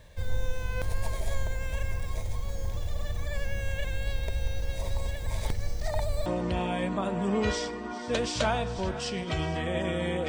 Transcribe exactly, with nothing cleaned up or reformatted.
মানুষ দেশায় পচিনে